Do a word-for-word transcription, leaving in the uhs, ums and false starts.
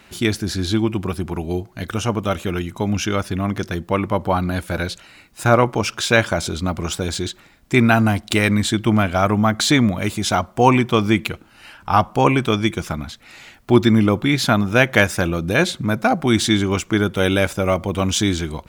στοιχεία στη συζύγου του Πρωθυπουργού, εκτός από το Αρχαιολογικό Μουσείο Αθηνών και τα υπόλοιπα που ανέφερες, θαρώ πως ξέχασες να προσθέσεις την ανακαίνιση του Μεγάρου Μαξίμου. Έχεις απόλυτο δίκιο. Απόλυτο δίκιο, Θανάση. Που την υλοποίησαν δέκα εθελοντές μετά που η σύζυγος πήρε το ελεύθερο από τον σύζυγο.